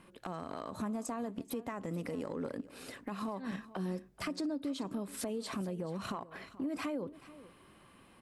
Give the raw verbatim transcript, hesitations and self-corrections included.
呃皇家加勒比最大的那个邮轮，然后呃他真的对小朋友非常的友好，因为他有